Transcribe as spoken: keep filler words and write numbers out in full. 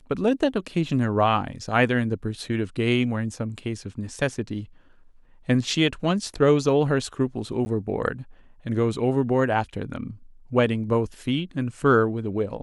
But let that occasion arise, either in the pursuit of game or in some case of necessity, and she at once throws all her scruples overboard, and goes overboard after them, wetting both feet and fur with a will.